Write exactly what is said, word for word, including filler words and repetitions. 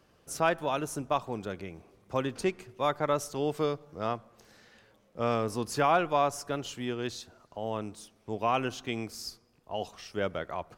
Zeit, wo alles den Bach runterging. Politik war Katastrophe, ja. äh, sozial war es ganz schwierig und moralisch ging es auch schwer bergab.